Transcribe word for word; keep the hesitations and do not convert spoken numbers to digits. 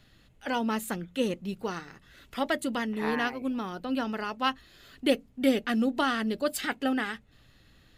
เรามาสังเกตดีกว่าเพราะปัจจุบันนี้นะคุณหมอต้องยอมรับว่าเด็กๆอนุบาลเนี่ยก็ชัดแล้วนะ